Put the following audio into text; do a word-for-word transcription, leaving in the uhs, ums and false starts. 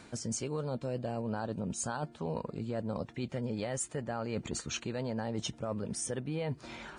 Sasvim sigurno to je da u narednom satu jedno od pitanja jeste da li je prisluškivanje najveći problem Srbije,